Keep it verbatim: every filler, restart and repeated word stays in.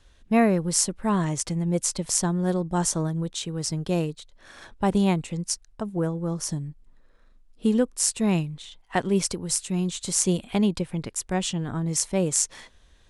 Mary was surprised, in the midst of some little bustle in which she was engaged, by the entrance of Will Wilson. He looked strange, at least it was strange to see any different expression on his face